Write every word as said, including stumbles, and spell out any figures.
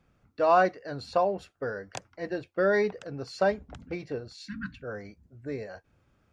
Died in Salzburg and is buried in the Saint Peter's Cemetery there.